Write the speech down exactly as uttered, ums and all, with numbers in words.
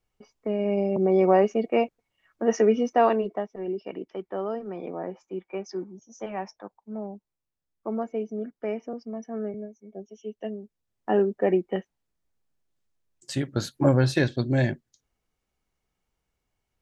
este, me llegó a decir que, o sea, su bici está bonita, se ve ligerita y todo, y me llegó a decir que su bici se gastó como, como seis mil pesos más o menos, entonces sí están algo caritas. Sí, pues a ver si después me,